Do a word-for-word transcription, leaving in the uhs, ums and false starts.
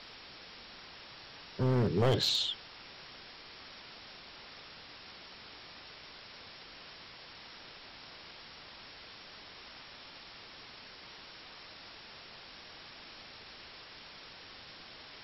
Mm, nice.